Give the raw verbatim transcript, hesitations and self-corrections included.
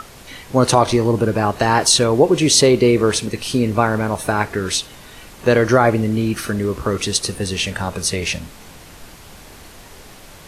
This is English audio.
I want to talk to you a little bit about that. So what would you say, Dave, are some of the key environmental factors that are driving the need for new approaches to physician compensation?